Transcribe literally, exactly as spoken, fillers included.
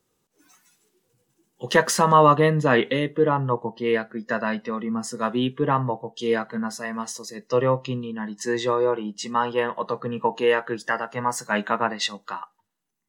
お客様は現在 A プランのご契約いただいておりますが B プランもご契約なさいますとセット料金になり通常よりいちまんえんお得にご契約いただけますがいかがでしょうか。